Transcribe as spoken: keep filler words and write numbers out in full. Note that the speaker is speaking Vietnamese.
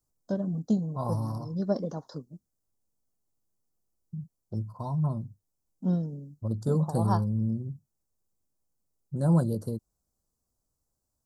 Tôi đang muốn tìm một quyển nào Ờ, như vậy để đọc thử. thì khó hơn. Ừ, Hồi cũng trước thì khó hả? nếu mà vậy thì